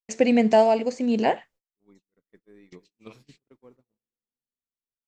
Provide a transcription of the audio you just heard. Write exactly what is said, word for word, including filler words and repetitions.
experimentado algo similar? Uy, pero ¿qué te digo? No sé si tú recuerdas